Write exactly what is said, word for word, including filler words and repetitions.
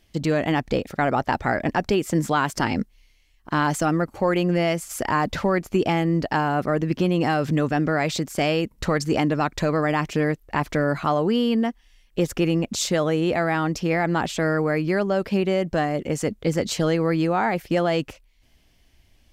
to do an update. Forgot about that part. An update since last time. Uh, so I'm recording this uh, towards the end of, or the beginning of November, I should say, towards the end of October, right after after Halloween. It's getting chilly around here. I'm not sure where you're located, but is it is it chilly where you are? I feel like